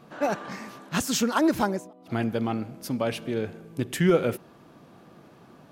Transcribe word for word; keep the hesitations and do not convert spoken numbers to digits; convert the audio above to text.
Hast du schon angefangen? Ich meine, wenn man zum Beispiel eine Tür öffnet,